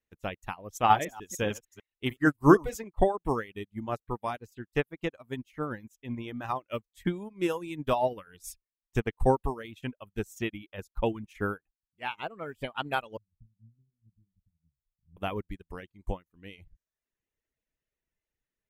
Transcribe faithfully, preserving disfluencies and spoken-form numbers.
It's italicized. It says, if your group is incorporated, you must provide a certificate of insurance in the amount of two million dollars to the corporation of the city as co-insured. Yeah, I don't understand. I'm not a lawyer. Well, that would be the breaking point for me.